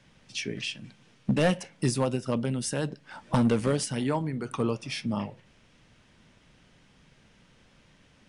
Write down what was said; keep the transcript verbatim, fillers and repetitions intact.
situation. That is what that Rabbeinu said on the verse Hayom im bekolot ishma'u.